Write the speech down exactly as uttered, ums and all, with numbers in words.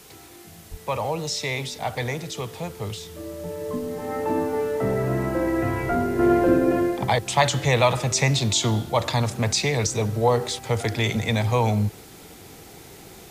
But all the shapes are related to a purpose. I try to pay a lot of attention to what kind of materials that works perfectly in, in a home.